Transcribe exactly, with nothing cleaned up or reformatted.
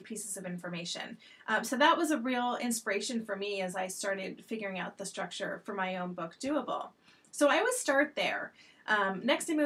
pieces of information. Um, so that was a real inspiration for me as I started figuring out the structure for my own book, Doable. So I always start there. Um, next I move